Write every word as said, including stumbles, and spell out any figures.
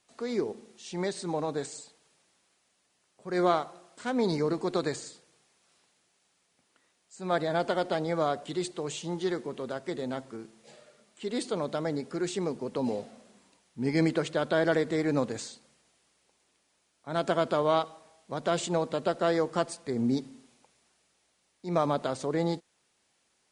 救いを示すものです。これは神によることです。つまりあなた方にはキリストを信じることだけでなく、キリストのために苦しむことも恵みとして与えられているのです。あなた方は私の戦いをかつて見、今またそれに